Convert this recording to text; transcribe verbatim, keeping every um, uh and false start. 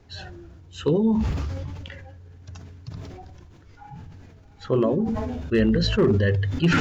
So, so now we understood that if